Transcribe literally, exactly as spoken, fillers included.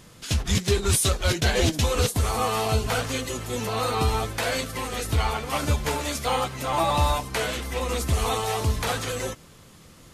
die willen ze uit. Tijd voor de straat, maar geen doeken maakt. Tijd voor de straat, want de politie staat nog. Tijd voor de straat, maar je